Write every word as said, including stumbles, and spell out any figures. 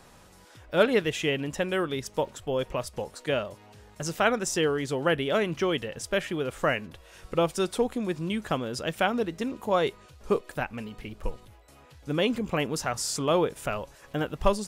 Earlier this year, Nintendo released Box Boy plus Box Girl. As a fan of the series already, I enjoyed it, especially with a friend, but after talking with newcomers, I found that it didn't quite hook that many people. The main complaint was how slow it felt, and that the puzzles